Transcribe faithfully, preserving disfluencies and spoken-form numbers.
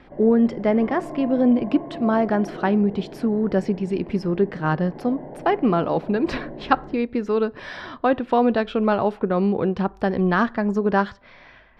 Und deine Gastgeberin gibt mal ganz freimütig zu, dass sie diese Episode gerade zum zweiten Mal aufnimmt. Ich habe die Episode heute Vormittag schon mal aufgenommen und habe dann im Nachgang so gedacht,